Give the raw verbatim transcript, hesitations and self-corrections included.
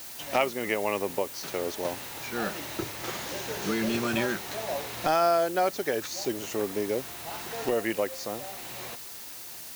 I was going to get one of the books too as well. Sure. Do your name on here? Uh, no, it's okay. It's signature would be good. Wherever you'd like to sign.